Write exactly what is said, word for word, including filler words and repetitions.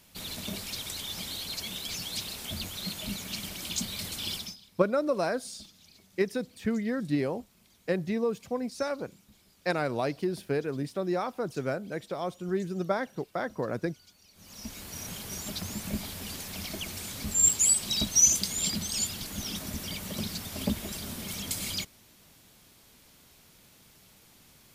But nonetheless, it's a two-year deal, and D'Lo's twenty-seven. And I like his fit, at least on the offensive end, next to Austin Reeves in the back backcourt. I think